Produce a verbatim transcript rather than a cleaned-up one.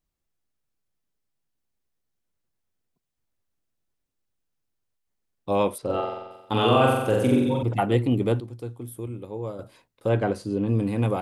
اه بصراحه، انا اللي هو الترتيب الأول بتاع بريكنج باد وبيتر كول سول اللي هو اتفرج على سيزونين من هنا